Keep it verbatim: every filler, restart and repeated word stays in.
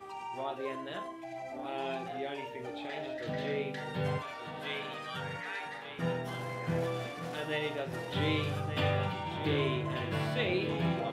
right at the end there. Uh, the only thing that changes is the G, G, and then he does a G, G, and C.